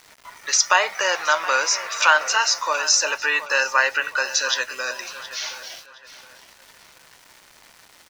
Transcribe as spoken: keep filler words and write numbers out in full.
Despite their numbers, Francescois celebrate their vibrant culture regularly.